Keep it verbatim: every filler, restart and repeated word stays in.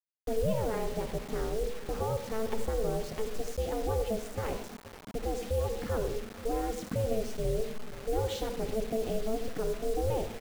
When we arrived at the town, the whole town assembles and to see a wondrous sight, because he had come, whereas previously no shepherd had been able to come from the lake.